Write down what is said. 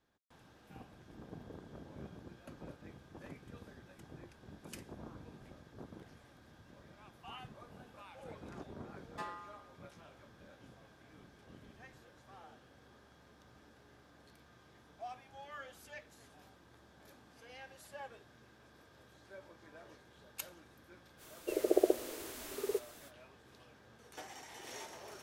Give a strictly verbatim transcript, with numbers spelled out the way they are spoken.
Bobby Moore is six. Sam is seven. That would be, that was, that was, that was,